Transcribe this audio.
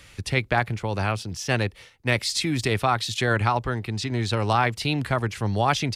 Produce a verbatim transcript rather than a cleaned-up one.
to take back control of the House and Senate next Tuesday. Fox's Jared Halpern continues our live team coverage from Washington.